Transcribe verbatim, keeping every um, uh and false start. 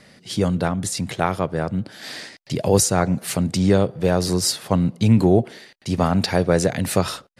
hier und da ein bisschen klarer werden. Die Aussagen von dir versus von Ingo, die waren teilweise einfach